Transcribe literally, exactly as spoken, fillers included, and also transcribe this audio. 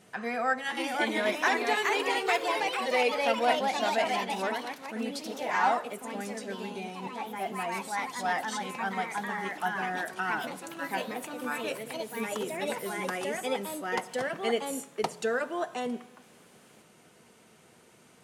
I'm very organized, and you're like, I'm done making my pancake today, crumble it and shove it in your drawer. When you take it out, it's going to regain that nice flat shape, unlike some of the other um, pancakes in the market. You can see this is nice and flat, and it's it's durable and